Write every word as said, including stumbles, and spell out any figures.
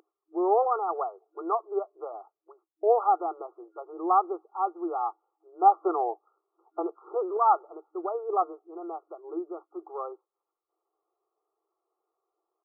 We're all on our way. We're not yet there. We all have our message, but he loves us as we are, mess and all. And it's his love, and it's the way he loves us in a mess that leads us to growth